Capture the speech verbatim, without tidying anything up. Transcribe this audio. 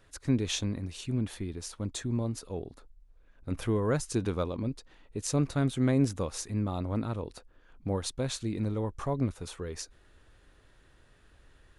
its condition in the human fetus when two months old, and through arrested development, it sometimes remains thus in man when adult, more especially in the lower prognathous race.